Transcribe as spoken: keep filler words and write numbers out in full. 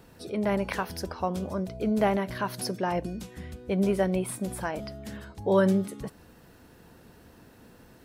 in deine Kraft zu kommen und in deiner Kraft zu bleiben in dieser nächsten Zeit. Und